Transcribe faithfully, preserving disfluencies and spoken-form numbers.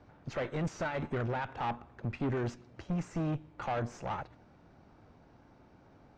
That's right, inside your laptop computer's P C card slot.